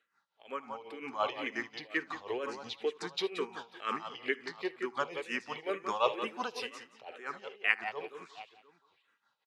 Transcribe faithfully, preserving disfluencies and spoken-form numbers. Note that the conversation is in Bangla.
আমার নতুন বাড়ি ইলেকট্রিকের ঘরোয়া জিনিসপত্রের জন্য আমি ইলেকট্রিকের দোকানে যে পরিমাণ দরাদরি করেছি তাতে আমি একদম খুশি।